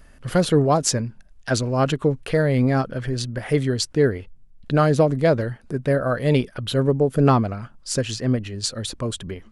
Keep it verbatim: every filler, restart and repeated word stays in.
Professor Watson, as a logical carrying out of his behaviorist theory, denies altogether that there are any observable phenomena such as images are supposed to be.